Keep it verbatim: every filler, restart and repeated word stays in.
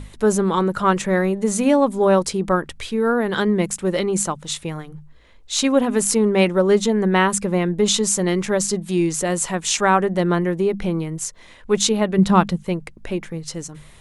bosom, on the contrary, the zeal of loyalty burnt pure and unmixed with any selfish feeling. She would have as soon made religion the mask of ambitious and interested views as have shrouded them under the opinions which she had been taught to think patriotism.